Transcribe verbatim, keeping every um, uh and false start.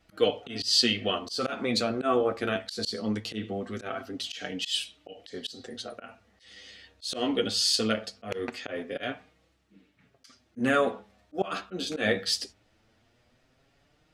got is C one. So that means I know I can access it on the keyboard without having to change octaves and things like that. So I'm going to select OK there. Now, what happens next